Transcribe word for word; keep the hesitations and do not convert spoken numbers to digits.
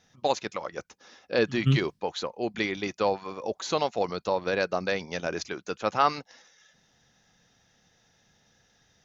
basketlaget eh, dyker mm. upp också och blir lite av också någon form av räddande ängel här i slutet, för att han